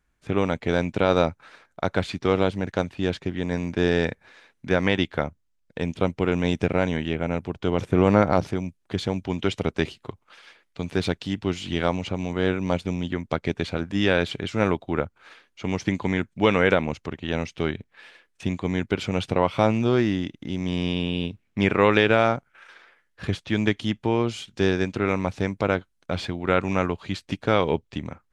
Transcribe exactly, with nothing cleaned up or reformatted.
Barcelona, que da entrada a casi todas las mercancías que vienen de, de América, entran por el Mediterráneo y llegan al puerto de Barcelona, hace un- que sea un punto estratégico. Entonces aquí pues llegamos a mover más de un millón paquetes al día, es, es una locura. Somos cinco mil, bueno, éramos porque ya no estoy, cinco mil personas trabajando y, y mi, mi rol era gestión de equipos de dentro del almacén para asegurar una logística óptima.